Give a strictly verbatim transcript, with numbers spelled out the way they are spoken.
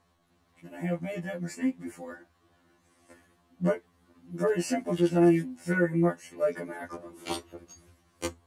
And I have made that mistake before. But very simple design, very much like a mackerel.